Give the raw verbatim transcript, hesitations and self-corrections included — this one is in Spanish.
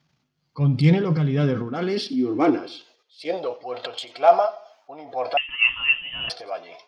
Contiene localidades rurales y urbanas, siendo Puerto Chiclama un importante de este valle.